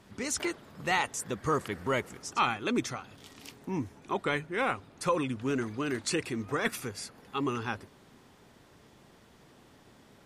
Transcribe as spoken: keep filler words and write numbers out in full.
Biscuit? That's the perfect breakfast. All right, let me try it. Mm, okay, yeah. Totally winner, winner chicken breakfast. I'm gonna have to...